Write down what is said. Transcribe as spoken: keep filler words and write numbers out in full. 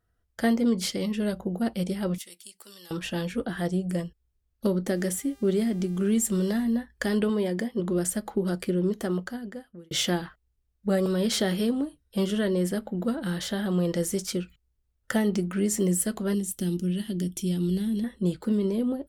kandi emigisha y'enjura kugwa eri aha bucweka ikumi na mushanju ahari igana. Obutagasi buri aha degrees munaana kandi omuyaga nigubaasa kuhuha kilomita mukaaga buri shaaha. Bwanyuma y'eshaaha emwe enjura neeza kugwa aha shaaha mwenda z'ekiro kandi degrees niziza kuba nizitamburira hagati ya munaana n'ikumi n'emwe